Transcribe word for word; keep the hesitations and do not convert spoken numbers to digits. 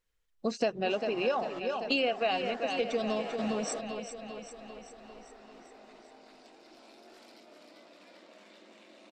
Usted me lo pidió. Y de- realmente es que yo no, no es,